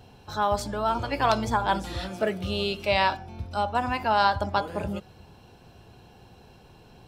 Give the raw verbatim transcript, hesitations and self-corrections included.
kaos doang. Tapi kalau misalkan pergi kayak apa namanya ke tempat pernikahan